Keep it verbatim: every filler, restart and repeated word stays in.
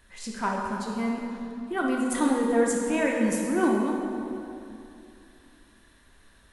she cried, punching him. You don't mean to tell me that there is a fairy in this room?